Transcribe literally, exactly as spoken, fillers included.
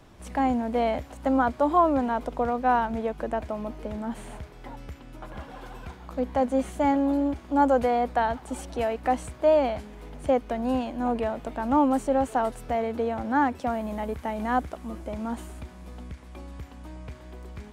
近いので、とてもアットホームなところが魅力だと思っています。こういった実践などで得た知識を生かして生徒に農業とかの面白さを伝えれるような教員になりたいなと思っています。